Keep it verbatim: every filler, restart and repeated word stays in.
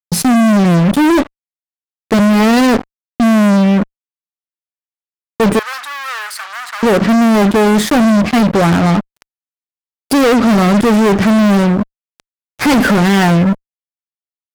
是就是感觉嗯，我觉得就是小猫小狗它们的就是寿命太短了，这有可能就是它们太可爱了，